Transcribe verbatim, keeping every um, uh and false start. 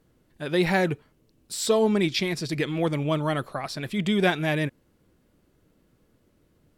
Uh, they had so many chances to get more than one run across, and if you do that in that inning,